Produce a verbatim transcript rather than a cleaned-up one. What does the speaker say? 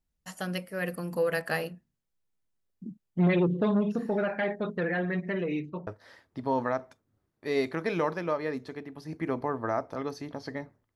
bastante que ver con Cobra Kai. Me gustó mucho Cobra Kai porque realmente le hizo. Tipo Brad, eh, creo que Lorde lo había dicho que tipo se inspiró por Brad, algo así, no sé qué.